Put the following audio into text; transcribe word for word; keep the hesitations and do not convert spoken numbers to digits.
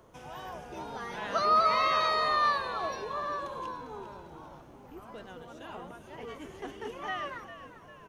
He's putting on a show.